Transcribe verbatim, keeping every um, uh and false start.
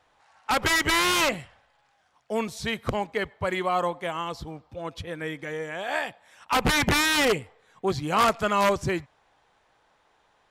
अभी भी उन सिखों के परिवारों के आंसू पोंछे नहीं गए हैं, अभी भी उस यातनाओं से